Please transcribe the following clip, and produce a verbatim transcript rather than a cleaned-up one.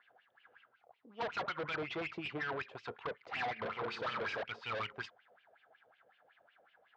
Welcome everybody, J T here with just a quick tag before we start this episode. This